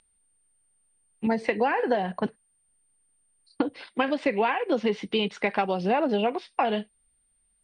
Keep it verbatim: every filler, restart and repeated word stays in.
Mas você guarda? Quan Mas você guarda os recipientes que acabam as velas? Eu jogo fora.